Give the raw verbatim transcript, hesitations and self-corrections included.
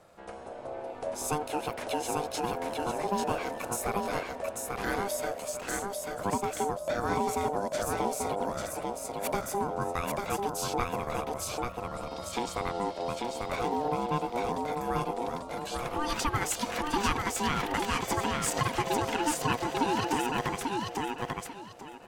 せんきゅうひゃくきゅうじゅういちねんくにで発掘されたアロサウルスです。これだけのパワーリザーブを実現するにはふたつの問題を解決しなければなりません。小さな部分を小さな部分を入れるタイムが加えるにはどうしたら役者が好きな役者が好きなつまり好きなつまり好きな